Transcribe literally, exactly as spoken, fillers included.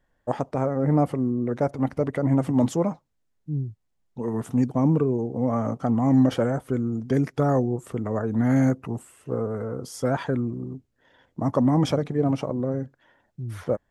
وحتى هنا في ال- رجعت مكتبي كان هنا في المنصورة مم. وفي ميت غمر، وكان معاهم مشاريع في الدلتا وفي العوينات وفي الساحل. معاهم كان معاهم مشاريع كبيرة ما شاء الله يعني. مم.